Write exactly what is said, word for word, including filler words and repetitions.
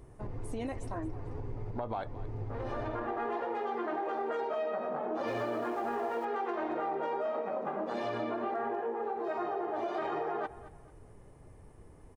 See you next time. Bye-bye.